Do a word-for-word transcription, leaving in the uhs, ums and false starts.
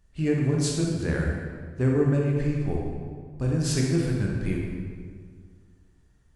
He had once been there. There were many people, but insignificant people.